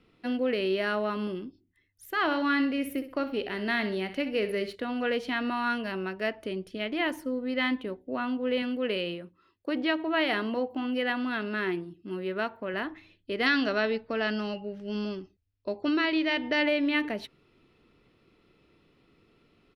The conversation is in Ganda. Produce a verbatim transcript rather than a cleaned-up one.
engule ey'awamu, Ssaabawandiisi Kofi Annan yategeeza ekitongole ky'amawanga amagatte nti yali asuubira nti okuwangula engule eyo kujja kubayamba okwongeramu amaanyi mu bye bakola era nga babikola n'obuvumu. Okumalira ddala emyaka